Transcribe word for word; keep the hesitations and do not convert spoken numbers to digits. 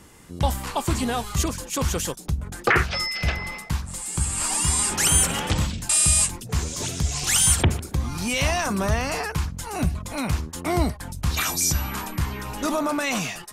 Off, off with you now. Shush, shush, shush, shush. Yeah, man. Mm, mm, mm. Yowza. Look at my man.